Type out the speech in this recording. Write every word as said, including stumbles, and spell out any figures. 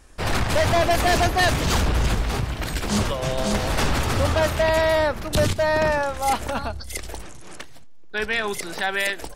Backstab, backstab, backstab. Tung backstab, tung backstab。对面五指下面